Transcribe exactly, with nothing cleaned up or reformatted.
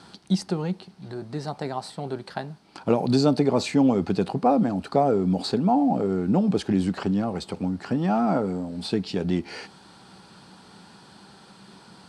historique de désintégration de l'Ukraine? Alors, désintégration, euh, peut-être pas, mais en tout cas, euh, morcellement, euh, non, parce que les Ukrainiens resteront Ukrainiens. Euh, on sait qu'il y a des...